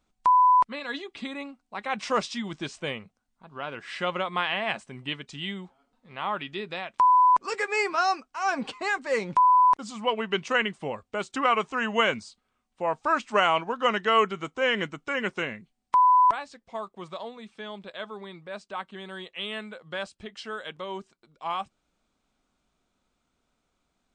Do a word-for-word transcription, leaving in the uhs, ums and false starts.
Man, are you kidding? Like, I'd trust you with this thing. I'd rather shove it up my ass than give it to you. And I already did that. Look at me, Mom! I'm camping! This is what we've been training for. Best two out of three wins. For our first round, we're going to go to the thing and the thing-a-thing. Jurassic Park was the only film to ever win Best Documentary and Best Picture at both... Uh,